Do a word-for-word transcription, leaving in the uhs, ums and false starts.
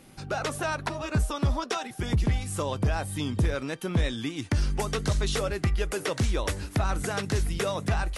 برا سرکوب رسانه ها داری فکری ساده است اینترنت ملی با دو تا فشار دیگه بزا بیاد فرزند زیاد درک